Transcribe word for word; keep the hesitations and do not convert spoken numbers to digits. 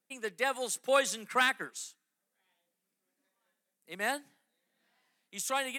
the devil's poison crackers. Amen? He's trying to